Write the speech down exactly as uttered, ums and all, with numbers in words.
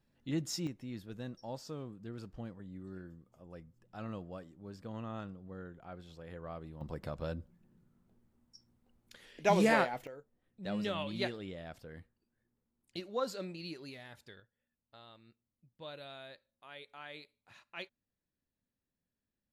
You did Sea of Thieves, but then also there was a point where you were uh, like, I don't know what was going on, where I was just like, hey, Robbie, you want to play Cuphead? That was yeah. right after. That was no, immediately yeah. after. It was immediately after. Um, but uh, I, I, I,